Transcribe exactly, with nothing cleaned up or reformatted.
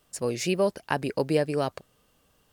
svoj život, aby objavila